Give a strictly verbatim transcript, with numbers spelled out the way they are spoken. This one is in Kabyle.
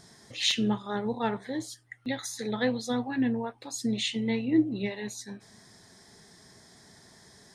Mi ad kecmeɣ ɣer uɣerbaz, lliɣ selleɣ i uẓawan n waṭas n yicennayen gar-asen.